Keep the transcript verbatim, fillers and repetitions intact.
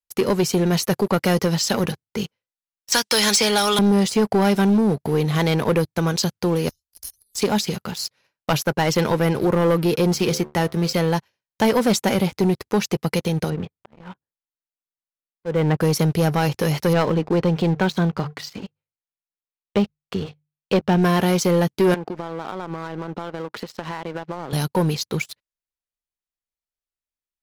ovisilmästä, kuka käytävässä odotti. Saattoihan siellä olla myös joku aivan muu kuin hänen odottamansa tulija, asiakas, vastapäisen oven urologi ensiesittäytymisellä tai ovesta erehtynyt postipaketin toimittaja. Todennäköisempiä vaihtoehtoja oli kuitenkin tasan kaksi. Pekki, epämääräisellä työnkuvalla alamaailman palveluksessa häärivä vaalea komistus,